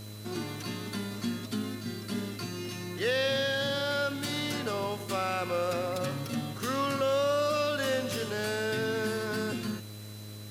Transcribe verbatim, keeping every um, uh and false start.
Yeah, mean old farmer, cruel old engineer.